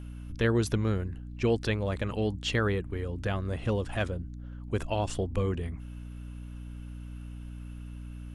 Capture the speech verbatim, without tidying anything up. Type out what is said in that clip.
There was the moon, jolting like an old chariot wheel down the hill of heaven, with awful boding.